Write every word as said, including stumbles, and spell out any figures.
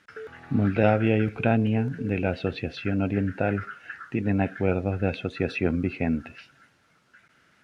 Moldavia y Ucrania de la Asociación Oriental tienen acuerdos de asociación vigentes.